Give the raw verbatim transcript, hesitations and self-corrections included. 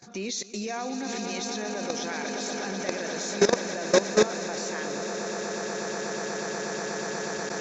pis hi ha una finestra de dos arcs en degradació de doble vessant.